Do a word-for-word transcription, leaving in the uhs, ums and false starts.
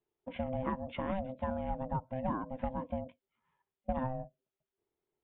we surely haven't changed until we ever got bigger, because I think, you know,